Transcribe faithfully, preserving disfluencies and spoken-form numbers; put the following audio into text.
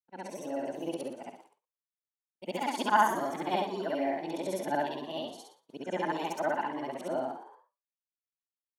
If it's actually possible to embed E over images above any page, we could become the next robot in the tool.